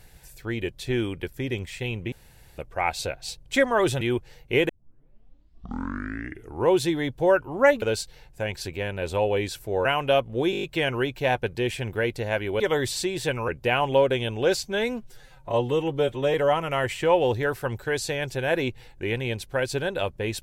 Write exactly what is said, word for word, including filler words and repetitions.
three to two, defeating Shane B. in the process. Jim Rosen, you it Rosie Report right with us. Thanks again, as always, for Roundup Weekend Recap Edition. Great to have you with us. Regular season downloading and listening. A little bit later on in our show, we'll hear from Chris Antonetti, the Indians president of baseball.